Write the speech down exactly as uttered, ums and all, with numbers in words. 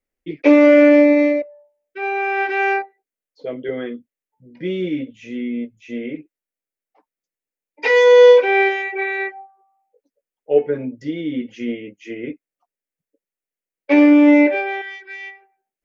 So I'm doing B, G, G, open D, G, G,